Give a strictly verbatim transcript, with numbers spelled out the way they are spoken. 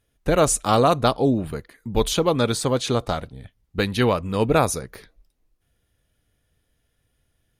Teraz Ala da ołówek, bo trzeba narysować latarnię. Będzie ładny obrazek.